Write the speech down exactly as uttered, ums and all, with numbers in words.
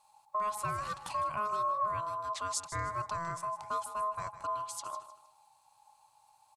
Nurses had come early in the morning and dressed all the dolls and places at the nursery.